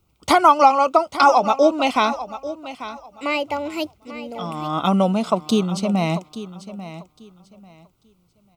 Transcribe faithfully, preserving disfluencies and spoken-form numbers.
ถ้าน้องร้องเราต้องเอาออกมาอุ้มไหมคะออกมาอุ้มไหมคะไม่ต้องให้กินนมอ๋อเอานมให้เขากินใช่ไหมกินใช่ไหม